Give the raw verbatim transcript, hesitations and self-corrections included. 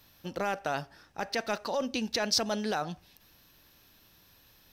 kontrata at saka kaunting tsansa man lang